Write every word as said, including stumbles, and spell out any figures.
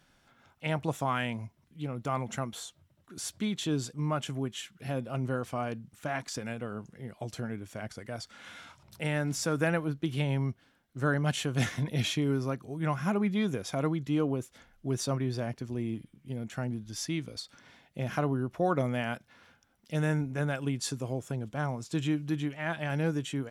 amplifying, you know, Donald Trump's speeches, much of which had unverified facts in it, or you know, alternative facts, I guess. And so then it was became very much of an issue. It was like, well, you know, how do we do this? How do we deal with with somebody who's actively, you know, trying to deceive us? And how do we report on that? And then then that leads to the whole thing of balance. Did you did you? I know that you